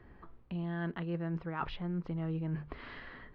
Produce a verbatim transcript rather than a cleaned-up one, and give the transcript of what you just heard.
and I gave them three options. You know, you can